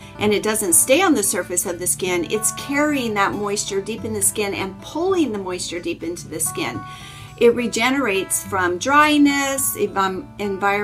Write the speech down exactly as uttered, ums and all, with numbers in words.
and it doesn't stay on the surface of the skin, it's carrying that moisture deep in the skin and pulling the moisture deep into the skin. It regenerates from dryness, environmental